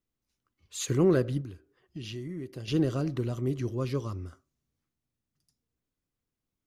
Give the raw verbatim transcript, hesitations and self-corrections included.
Selon la Bible, Jéhu est un général de l'armée du roi Joram.